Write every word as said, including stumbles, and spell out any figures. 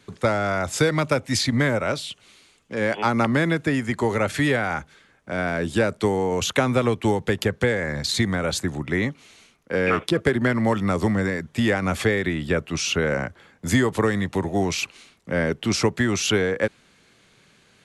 τα θέματα της ημέρας. Ε, mm. Αναμένεται η δικογραφία ε, για το σκάνδαλο του ΟΠΕΚΕΠΕ σήμερα στη Βουλή ε, mm. και περιμένουμε όλοι να δούμε τι αναφέρει για τους ε, δύο πρώην υπουργούς ε, τους οποίους... Ε,